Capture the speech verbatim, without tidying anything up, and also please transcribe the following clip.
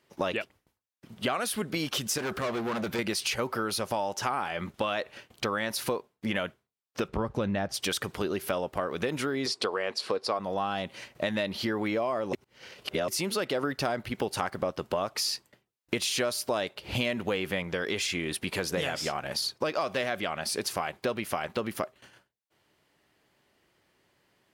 Like, yep. Giannis would be considered probably one of the biggest chokers of all time, but Durant's foot, you know, the Brooklyn Nets just completely fell apart with injuries. Durant's foot's on the line, and then here we are. Like, yeah, it seems like every time people talk about the Bucks, it's just like hand waving their issues because they yes. have Giannis. Like, oh, they have Giannis. It's fine. They'll be fine. They'll be fine.